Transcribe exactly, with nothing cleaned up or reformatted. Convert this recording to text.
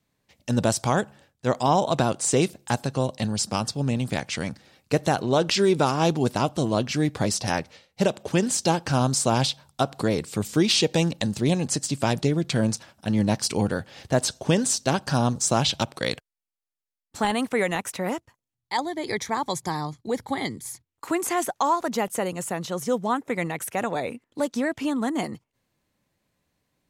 And the best part? They're all about safe, ethical, and responsible manufacturing. Get that luxury vibe without the luxury price tag. Hit up quince.com slash upgrade for free shipping and three sixty-five day returns on your next order. That's quince.com slash upgrade. Planning for your next trip? Elevate your travel style with Quince. Quince has all the jet-setting essentials you'll want for your next getaway, like European linen,